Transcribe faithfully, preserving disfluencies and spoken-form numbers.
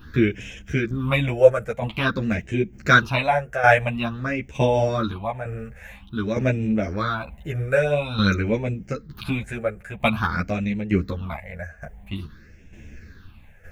คือคือไม่รู้ว่ามันจะต้องแก้ตรงไหนคือการใช้ร่างกายมันยังไม่พอหรือว่ามันหรือว่ามันแบบว่าอินเนอร์หรือว่ามันคือคือมันคือปัญหาตอนนี้มันอยู่ตรงไหนนะฮะพี่